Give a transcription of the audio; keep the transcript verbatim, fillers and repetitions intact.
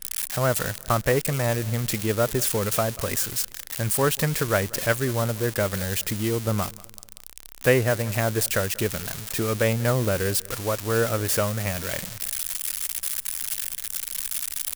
However, Pompey commanded him to give up his fortified places, and forced him to write to every one of their governors to yield them up, they having had this charge given them, to obey no letters but what were of his own handwriting.